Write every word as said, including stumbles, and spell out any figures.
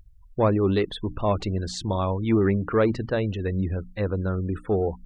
While your lips were parting in a smile, you were in greater danger than you have ever known before.